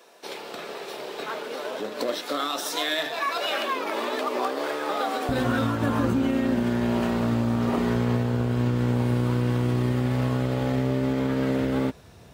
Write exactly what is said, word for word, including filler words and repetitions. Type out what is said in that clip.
Jakož krásně.